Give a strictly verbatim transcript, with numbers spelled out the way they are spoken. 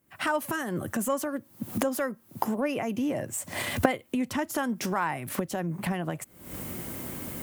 How fun, because those are those are great ideas. But you touched on drive, which I'm kind of like,